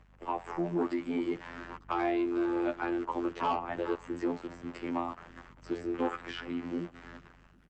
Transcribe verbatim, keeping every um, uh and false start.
auf humo punkt de eine, einen Kommentar, eine Rezension zu diesem Thema, zu diesem Duft geschrieben.